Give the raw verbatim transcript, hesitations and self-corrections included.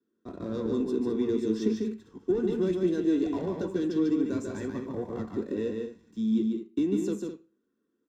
äh, uns immer wieder so schickt. Und ich möchte mich natürlich auch dafür entschuldigen, dass einfach auch aktuell die Instagram